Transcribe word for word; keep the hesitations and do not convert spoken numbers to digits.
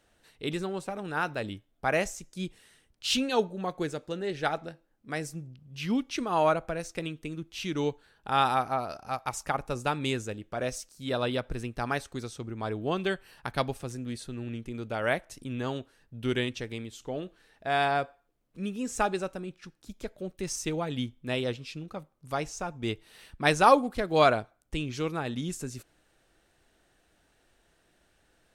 Eles não mostraram nada ali. Parece que tinha alguma coisa planejada, mas de última hora parece que a Nintendo tirou a, a, a, as cartas da mesa ali. Parece que ela ia apresentar mais coisas sobre o Mario Wonder, acabou fazendo isso num Nintendo Direct e não durante a Gamescom. Uh, ninguém sabe exatamente o que, que aconteceu ali, né? E a gente nunca vai saber. Mas algo que agora tem jornalistas e